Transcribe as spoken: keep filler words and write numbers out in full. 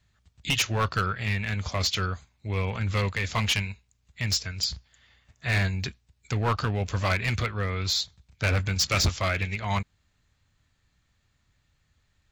each worker in nCluster will invoke a function instance, and the worker will provide input rows that have been specified in the on